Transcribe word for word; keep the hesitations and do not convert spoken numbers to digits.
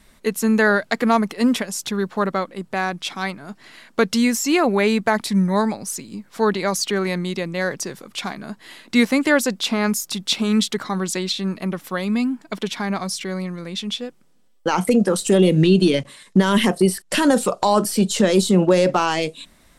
it's in their economic interest to report about a bad China. But do you see a way back to normalcy for the Australian media narrative of China? Do you think there's a chance to change the conversation and the framing of the China-Australian relationship? I think the Australian media now have this kind of odd situation whereby